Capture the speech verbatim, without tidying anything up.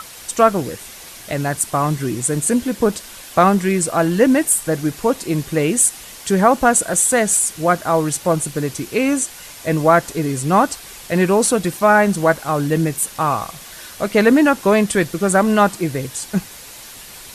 struggle with, and that's boundaries. And simply put, boundaries are limits that we put in place to help us assess what our responsibility is and what it is not, and it also defines what our limits are. Okay, let me not go into it because I'm not Yvette.